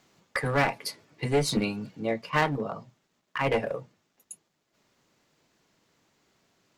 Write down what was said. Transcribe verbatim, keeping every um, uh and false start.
Correct positioning near Caldwell, Idaho.